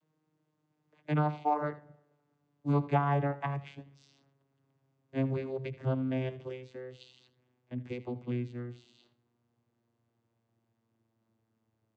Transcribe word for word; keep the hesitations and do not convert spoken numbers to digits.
And our heart will guide our actions. And we will become man-pleasers and people-pleasers.